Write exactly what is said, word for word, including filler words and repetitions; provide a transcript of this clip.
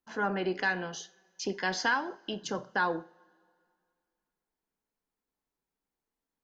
afroamericanos, chickasaw y choctaw.